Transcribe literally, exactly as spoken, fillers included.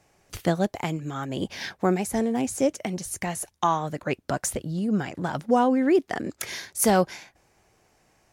Philip and Mommy, where my son and I sit and discuss all the great books that you might love while we read them. So